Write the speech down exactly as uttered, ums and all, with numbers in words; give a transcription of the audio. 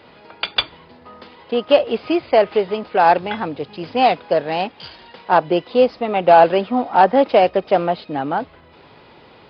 ठीक है, इसी सेल्फ रेजिंग फ्लावर में हम जो चीजें ऐड कर रहे हैं, आप देखिए इसमें मैं डाल रही हूँ आधा चाय का चम्मच नमक,